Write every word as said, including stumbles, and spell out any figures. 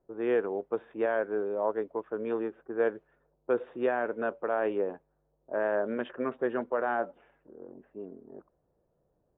poder, ou passear, alguém com a família, se quiser passear na praia, uh, mas que não estejam parados, enfim,